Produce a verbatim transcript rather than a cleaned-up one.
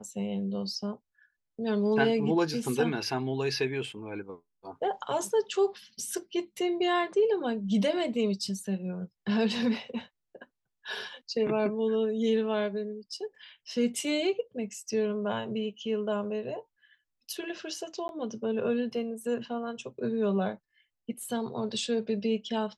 senin yerinde olsam. Bilmiyorum, Muğla'ya Sen Muğlacısın değil gittiysem. mi? Sen Muğla'yı seviyorsun galiba. Ya aslında çok sık gittiğim bir yer değil ama gidemediğim için seviyorum. Öyle bir şey var, Muğla'nın yeri var benim için. Fethiye'ye gitmek istiyorum ben bir iki yıldan beri. Bir türlü fırsat olmadı. Böyle Ölüdeniz'i falan çok övüyorlar. Gitsem orada şöyle bir, bir iki hafta